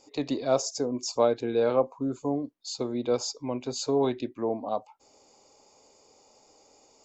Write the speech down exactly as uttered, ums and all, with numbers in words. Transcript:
die erste und zweite Lehrerprüfung sowie das Montessori-Diplom ab.